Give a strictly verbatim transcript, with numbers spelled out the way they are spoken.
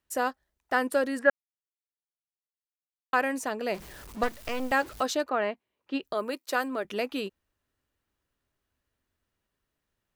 आसा तांचो रिजल्ट कारण सांगलें बट एंडाक अशें कळें की अमीत शान म्हटलें की